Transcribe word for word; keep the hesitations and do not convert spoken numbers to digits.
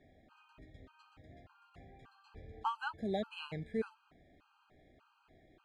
Although Colombia improved